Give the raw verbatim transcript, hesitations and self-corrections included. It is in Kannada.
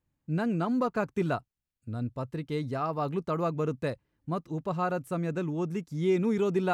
ನಂಗ್ ನಂಬಕ್ಕಾಗ್ತಿಲ್ಲ! ನನ್ ಪತ್ರಿಕೆ ಯಾವಾಗ್ಲೂ ತಡ್ವಾಗ್ ಬರುತ್ತೆ ಮತ್ ಉಪಾಹಾರದ್ ಸಮ್ಯದಲ್ ಓದ್ಲಿಕ್ ಏನೂ ಇರೋದಿಲ್ಲ.